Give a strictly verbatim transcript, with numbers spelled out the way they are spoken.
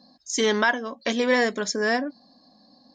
Sin embargo, es libre de proceder